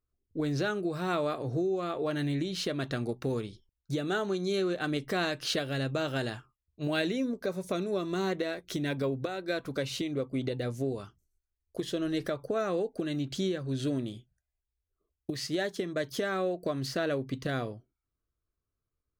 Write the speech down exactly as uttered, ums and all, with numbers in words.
Wenzangu hawa huwa wananilisha matango pori. Jamaa mwenyewe amekaa kishaghala baghala. Mwalimu kafafanua mada kinagaubaga tukashindwa kuidadavua. Kusononeka kwao kunanitia huzuni. Usiache mbachao kwa msala upitao.